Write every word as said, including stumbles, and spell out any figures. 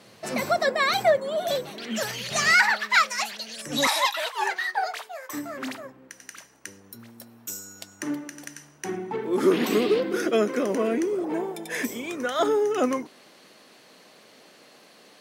したことないのに。いや、話して。あ、かわいいな。いいな、あの。